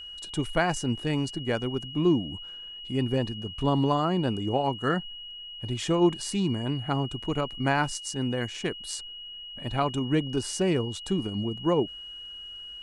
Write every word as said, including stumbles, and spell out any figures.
to fasten things together with glue. He invented the plumb line and the auger, and he showed seamen how to put up masts in their ships, and how to rig the sails to them with rope.